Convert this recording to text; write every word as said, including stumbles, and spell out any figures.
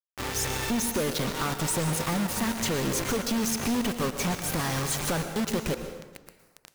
East Asian artisans and factories produce beautiful textiles from intricate